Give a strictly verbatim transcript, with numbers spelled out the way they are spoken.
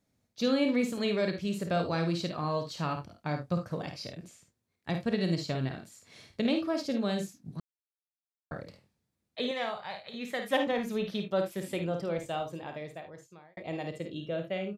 Julian recently wrote a piece about why we should all chop our book collections. I've put it in the show notes. The main question was, why hard? You know, I, you said sometimes we keep books to signal to ourselves and others that we're smart and that it's an ego thing.